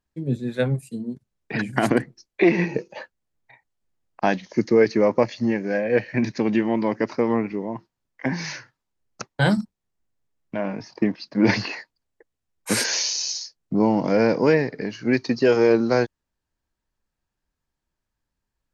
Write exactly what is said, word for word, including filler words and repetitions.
Oui, mais je l'ai jamais fini. Et je- Ah ouais. Ah, du coup, toi, tu vas pas finir euh, le tour du monde en quatre-vingts jours. Hein. Hein? Ah, c'était une petite blague. Bon, euh, ouais, je voulais te dire, euh, là,